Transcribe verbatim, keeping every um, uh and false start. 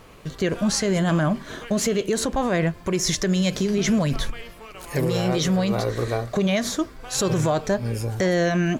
ter um C D na mão, um C D, eu sou paveira, por isso isto a mim aqui diz muito. É a verdade, mim diz muito, é verdade, é verdade. Conheço, sou devota, um,